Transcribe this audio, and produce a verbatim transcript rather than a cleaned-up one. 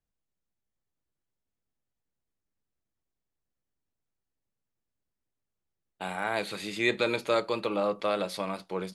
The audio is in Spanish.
Ah, eso sí, sí, de plano estaba controlado todas las zonas por